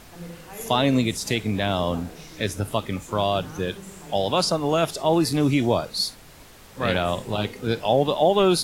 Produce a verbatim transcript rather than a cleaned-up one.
finally gets taken down as the fucking fraud that all of us on the left always knew he was. Right. You know, like all the all those